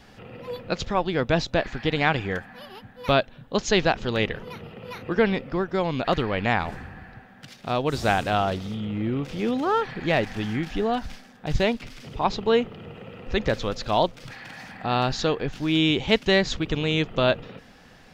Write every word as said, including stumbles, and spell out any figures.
That's probably our best bet for getting out of here. But let's save that for later. We're going we're going the other way now. Uh, what is that? Uh, uvula? Yeah, the uvula, I think, possibly. I think that's what it's called. Uh, so if we hit this, we can leave, but